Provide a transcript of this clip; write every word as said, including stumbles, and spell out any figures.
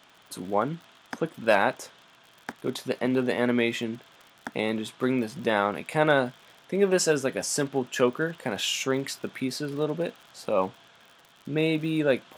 It's one. Click that. Go to the end of the animation and just bring this down. It kind of, think of this as like a simple choker, kind of shrinks the pieces a little bit. So maybe like